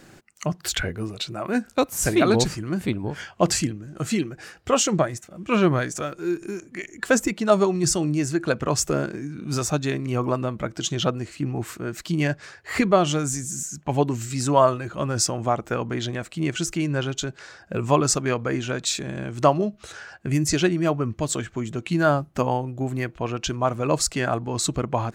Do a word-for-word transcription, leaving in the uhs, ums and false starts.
Od czego zaczynamy? Od seriale filmów, czy filmy? Filmów. Od filmy, o filmy. Proszę Państwa, proszę Państwa, kwestie kinowe u mnie są niezwykle proste. W zasadzie nie oglądam praktycznie żadnych filmów w kinie, chyba że z, z powodów wizualnych one są warte obejrzenia w kinie. Wszystkie inne rzeczy wolę sobie obejrzeć w domu, więc jeżeli miałbym po coś pójść do kina, to głównie po rzeczy marvelowskie albo superbohaterskie.